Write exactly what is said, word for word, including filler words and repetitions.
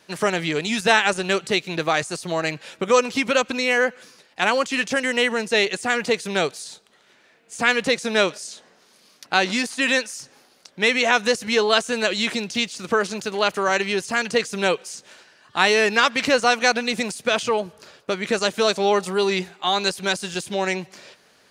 in front of you and use that as a note-taking device this morning. But go ahead and keep it up in the air. And I want you to turn to your neighbor and say, it's time to take some notes. It's time to take some notes. Uh, youth students, maybe have this be a lesson that you can teach the person to the left or right of you. It's time to take some notes. I, uh, not because I've got anything special, but because I feel like the Lord's really on this message this morning.